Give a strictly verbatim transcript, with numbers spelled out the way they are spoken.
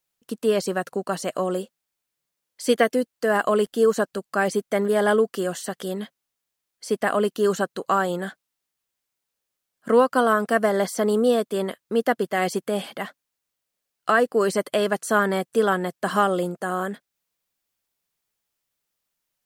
Kaikki tiesivät, kuka se oli. Sitä tyttöä oli kiusattu kai sitten vielä lukiossakin. Sitä oli kiusattu aina. Ruokalaan kävellessäni mietin, mitä pitäisi tehdä. Aikuiset eivät saaneet tilannetta hallintaan.